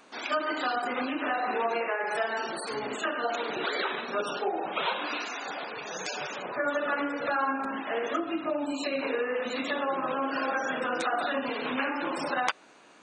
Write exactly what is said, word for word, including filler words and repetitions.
Dotyczącym nieprawidłowej realizacji usług przedmiotów do szkół. Proszę Państwa, drugi punkt dzisiaj dzisiejszego porządku to rozpatrzenie wniosków w sprawie